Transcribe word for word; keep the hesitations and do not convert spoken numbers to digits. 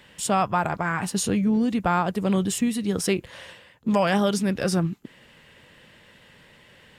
så var der bare, altså så judede de bare, og det var noget af det sygeste, de havde set. Hvor jeg havde det sådan et, altså...